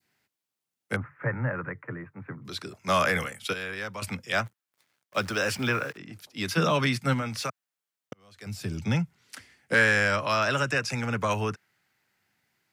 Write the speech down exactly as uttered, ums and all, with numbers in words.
Hvem fanden er det, der ikke kan læse den simple besked? Nå, anyway, så jeg er bare sådan, ja. Og det er sådan lidt irriteret afvisende, men så vil jeg også gerne sælge den, ikke? Øh, og allerede der tænker man i baghovedet,